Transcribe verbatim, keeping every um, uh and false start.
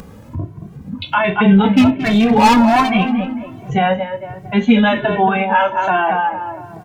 I've been looking for you all morning, said, as he led the boy outside.